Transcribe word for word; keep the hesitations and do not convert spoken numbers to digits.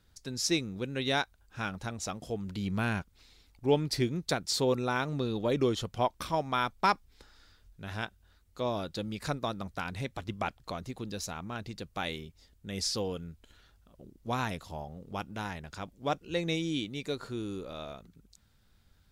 distancing เว้นระยะห่างทางสังคมดีมากรวมถึงจัดโซนล้างมือไว้โดยเฉพาะเข้ามาปั๊บนะฮะก็จะมีขั้นตอนต่างๆให้ปฏิบัติก่อนที่คุณจะสามารถที่จะไปในโซนไหว้ของวัดได้นะครับวัดเล่งเนยี่นี่ก็คือ